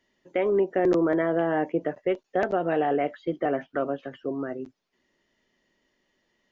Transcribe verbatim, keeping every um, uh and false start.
La tècnica anomenada a aquest efecte va avalar l'èxit de les proves del submarí.